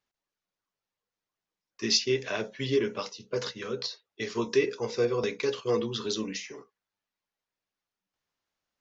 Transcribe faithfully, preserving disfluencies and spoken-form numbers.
Teissier a appuyé le Parti patriote et voté en faveur des quatre-vingt-douze résolutions.